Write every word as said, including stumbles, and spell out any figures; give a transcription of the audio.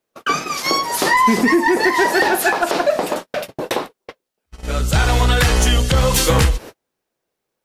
Cause I don't wanna let you go, go.